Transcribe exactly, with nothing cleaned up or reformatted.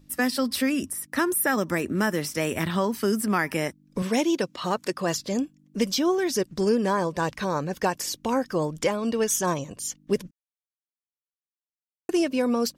special treats. Come celebrate Mother's Day at Whole Foods Market. Ready to pop the question? The jewelers at Blue Nile dot com have got sparkle down to a science with worthy of your most